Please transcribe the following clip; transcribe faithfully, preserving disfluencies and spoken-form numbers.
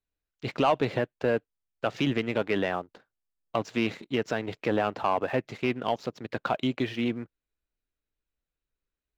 Ich glaube, ich hätte da viel weniger gelernt, als wie ich jetzt eigentlich gelernt habe. Hätte ich jeden Aufsatz mit der K I geschrieben,